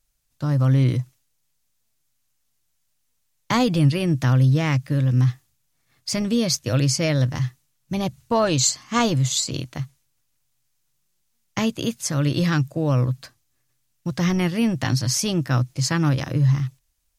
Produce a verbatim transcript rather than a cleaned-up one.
Toivo Lyy. Äidin rinta oli jääkylmä. Sen viesti oli selvä. Mene pois, häivy siitä. Äiti itse oli ihan kuollut, mutta hänen rintansa sinkautti sanoja yhä.